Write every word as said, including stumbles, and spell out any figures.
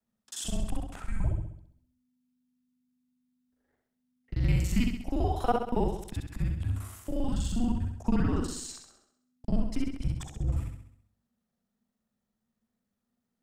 sont au plus haut. Les échos rapportent que de faux os de colosses ont été trouvés.